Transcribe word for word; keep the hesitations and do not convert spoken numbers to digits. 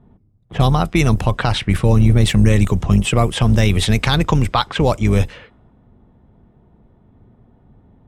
Tom, I've been on podcasts before and you've made some really good points about Tom Davies, and it kind of comes back to what you were